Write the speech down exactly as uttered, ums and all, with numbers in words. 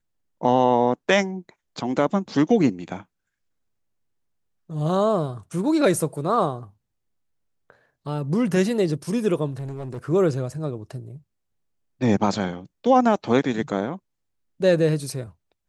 어, 땡. 정답은 불고기입니다. 아, 불고기가 있었구나. 아, 물 대신에 이제 불이 들어가면 되는 건데, 그거를 제가 생각을 못했네. 네, 맞아요. 또 하나 더 해드릴까요? 네네, 해주세요.